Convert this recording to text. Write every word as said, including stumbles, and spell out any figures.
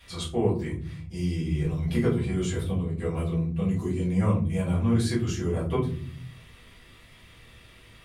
Θα σας πω ότι η νομική κατοχήρωση αυτών των δικαιωμάτων των οικογενειών, η αναγνώρισή τους, η ορατότητα